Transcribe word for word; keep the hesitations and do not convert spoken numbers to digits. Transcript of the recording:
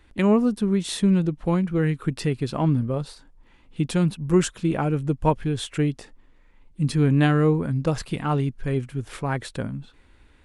In order to reach sooner the point where he could take his omnibus, he turned brusquely out of the populous street into a narrow and dusky alley paved with flagstones.